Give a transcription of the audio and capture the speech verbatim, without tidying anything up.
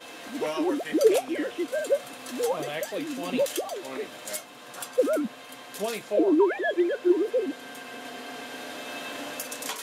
Well, we're fifteen years. Well, actually twenty. twenty, yeah. twenty-four.